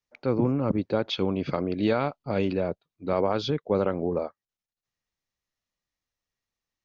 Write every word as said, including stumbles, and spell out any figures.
Es tracta d'un habitatge unifamiliar aïllat, de base quadrangular.